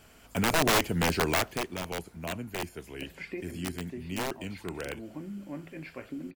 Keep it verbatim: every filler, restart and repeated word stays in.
Another way to measure lactate levels non-invasively is using near-infrared